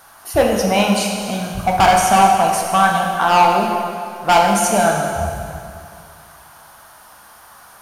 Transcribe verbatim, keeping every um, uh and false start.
Felizmente, em comparação com a Espanha, há o valenciano.